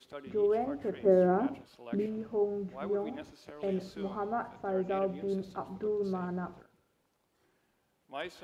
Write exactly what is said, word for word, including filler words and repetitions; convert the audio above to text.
Joan Pepera, Lee Hong Jiong, and Muhammad Faisal bin Abdul Manap.